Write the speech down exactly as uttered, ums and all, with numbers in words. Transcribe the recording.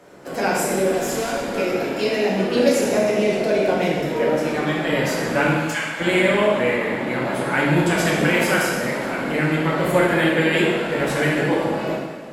Esta celebración que tienen las MIPYMES y que han tenido históricamente. Que básicamente es dar mucho empleo, eh, digamos, hay muchas empresas que eh, tienen un impacto fuerte en el P B I, pero se vende poco.